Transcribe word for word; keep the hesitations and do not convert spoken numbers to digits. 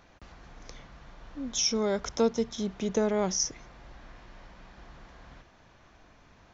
джой а кто такие пидарасы